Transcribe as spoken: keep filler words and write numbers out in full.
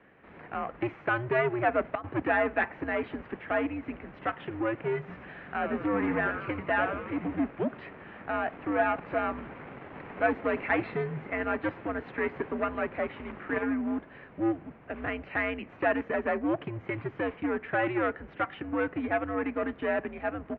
Uh, this Sunday we have a bumper day of vaccinations for tradies and construction workers. Uh, there's already around ten thousand people who've booked uh, throughout um, those locations, and I just want to stress that the one location in Prairie Wood will maintain its status as a walk-in centre, so if you're a tradie or a construction worker, you haven't already got a jab and you haven't booked